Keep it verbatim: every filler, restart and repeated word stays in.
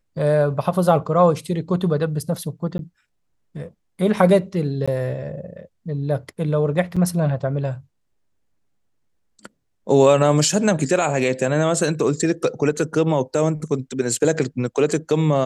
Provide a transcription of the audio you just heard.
آه، بحافظ على القراءة واشتري كتب أدبس نفسي بالكتب. آه، ايه الحاجات اللي, اللي اللي لو رجعت مثلا هتعملها؟ وانا مش هندم كتير على حاجات. يعني انا مثلا انت قلت لي ك- كليات القمه وبتاع، وانت كنت بالنسبه لك ان كليات القمه